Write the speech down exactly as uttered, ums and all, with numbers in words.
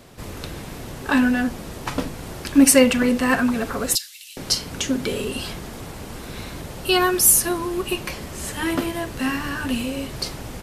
I don't know. I'm excited to read that. I'm gonna probably start reading it today. And I'm so excited about it.